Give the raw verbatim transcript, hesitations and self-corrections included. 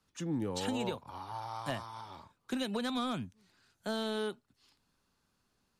집중력. 창의력. 아. 네. 그러니까 뭐냐면 어,